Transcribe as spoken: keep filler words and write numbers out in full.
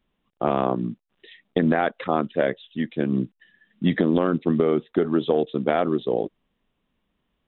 Um, in that context, you can you can learn from both good results and bad results.